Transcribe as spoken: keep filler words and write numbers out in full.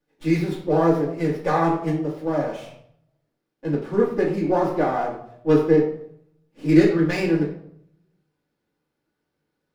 Jesus was and is God in the flesh. And the proof that he was God was that he didn't remain in the